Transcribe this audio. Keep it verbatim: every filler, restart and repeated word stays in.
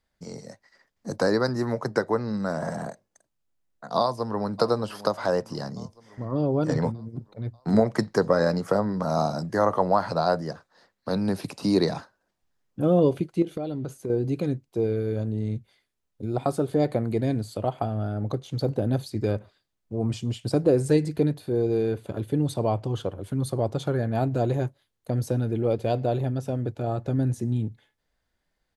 يعني تقريبا دي ممكن تكون آه، اعظم ريمونتادا انا شفتها في حياتي يعني. ما اه وانا يعني مم- كان كانت ممكن تبقى يعني فاهم آه، اديها رقم واحد عادي يعني، مع ان في كتير يعني. اه في كتير فعلا، بس دي كانت آه، يعني اللي حصل فيها كان جنان الصراحة. ما ما كنتش مصدق نفسي ده، ومش مش مصدق ازاي دي كانت في في ألفين وسبعتاشر. ألفين وسبعتاشر يعني عدى عليها كام سنة دلوقتي؟ عدى عليها مثلا بتاع ثماني سنين.